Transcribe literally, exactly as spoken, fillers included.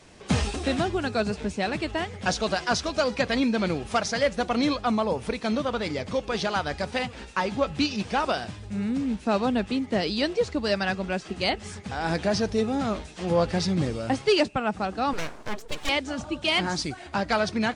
Fem alguna cosa especial aquest any? Escolta, escolta el que tenim de menú. Farcellets de pernil amb meló, fricandó de vedella, copa gelada, cafè, aigua, vi i cava. Mmm, fa bona pinta. I on dius que podem anar a comprar els tiquets? A casa teva o a casa meva? Estigues per la falca, home. Els tiquets, els tiquets... Ah, sí. A Cal Espinac